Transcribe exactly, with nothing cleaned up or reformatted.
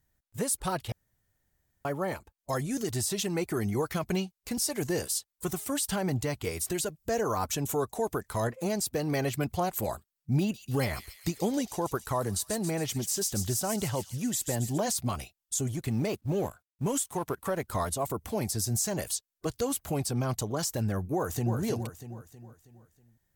This podcast by Ramp. Are you the decision maker in your company? Consider this. For the first time in decades, there's a better option for a corporate card and spend management platform. Meet Ramp, the only corporate card and spend management system designed to help you spend less money so you can make more. Most corporate credit cards offer points as incentives, but those points amount to less than their worth in worth, real worth.